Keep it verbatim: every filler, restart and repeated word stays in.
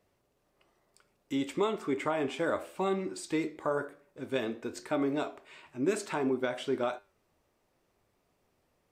Each month we try and share a fun state park event that's coming up, and this time we've actually got